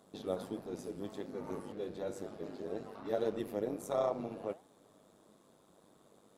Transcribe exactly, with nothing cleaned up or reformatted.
cinci la sută se duce către legea S P C, iar diferența am împărțit